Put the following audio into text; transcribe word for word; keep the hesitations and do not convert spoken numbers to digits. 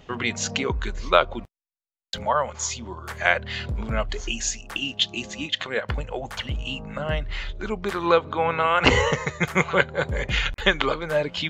Everybody at Scale, good luck. We'll tomorrow and see where we're at. Moving up to A C H. A C H coming at zero point zero three eight nine. Little bit of love going on. And loving that acute